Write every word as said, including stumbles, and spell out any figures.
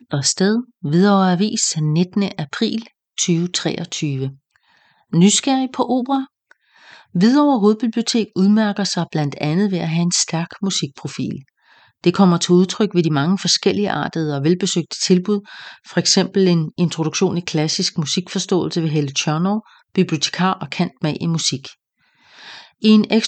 og sted Hvidovre Avis nittende april tyve treogtyve. Nysgerrig på opera? Hvidovre Hovedbibliotek udmærker sig blandt andet ved at have en stærk musikprofil. Det kommer til udtryk ved de mange forskelligartede og velbesøgte tilbud, f.eks. en introduktion i klassisk musikforståelse ved Helle Tjørnov, bibliotekar og cand.mag i musik. I en